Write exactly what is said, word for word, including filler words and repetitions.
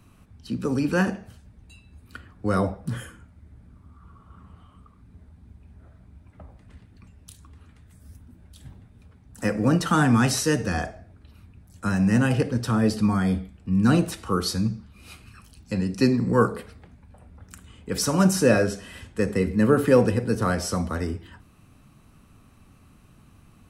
Do you believe that? Well, at one time I said that, and then I hypnotized my ninth person, and it didn't work. If someone says that they've never failed to hypnotize somebody,